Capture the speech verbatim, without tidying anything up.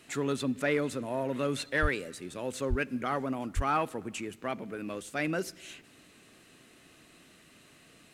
Naturalism fails in all of those areas. He's also written Darwin on Trial, for which he is probably the most famous.